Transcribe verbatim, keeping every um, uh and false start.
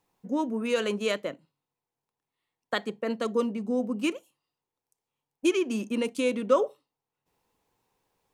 goobu wiyole njiyaten tati pentagon di goobu giri ɗiɗi ɗi ina keedi dow